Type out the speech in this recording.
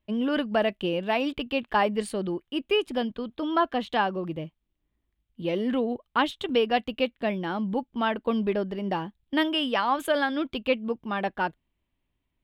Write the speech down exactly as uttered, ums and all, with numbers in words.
ಬೆಂಗ್ಳೂರಿಗ್ ಬರಕ್ಕೆ rail ticket ಕಾಯ್ದಿರ್ಸೋದು ಇತ್ತೀಚ್ಗಂತೂ ತುಂಬಾ ಕಷ್ಟ ಆಗೋಗಿದೆ. ಎಲ್ರೂ ಅಷ್ಟ್ ಬೇಗ ಟಿಕೆಟ್‌ಗಳ್ನ ಬುಕ್ ಮಾಡ್ಕೊಂಡ್ಬಿಡೋದ್ರಿಂದ ನಂಗೆ ಯಾವ್ಸಲನೂ ಟಿಕೆಟ್ ಬುಕ್ ಮಾಡಕ್ಕಾಗ್ತಿಲ್ಲ.